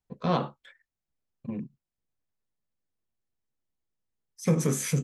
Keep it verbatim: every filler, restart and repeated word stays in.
とか、うん。そうそうそう。